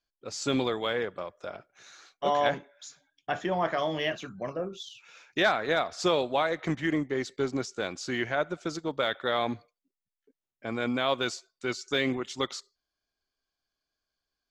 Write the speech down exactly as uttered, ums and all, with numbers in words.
a similar way about that. Okay. Um, I feel like I only answered one of those. Yeah, yeah. So why a computing-based business then? So you had the physical background, and then now this this thing which looks